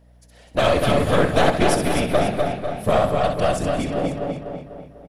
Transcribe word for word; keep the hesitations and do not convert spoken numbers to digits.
Now, if you've heard that piece of feedback from a dozen people,